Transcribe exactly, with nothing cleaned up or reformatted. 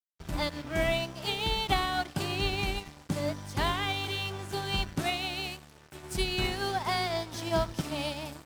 and bring it out here. The tidings we bring to you and your king.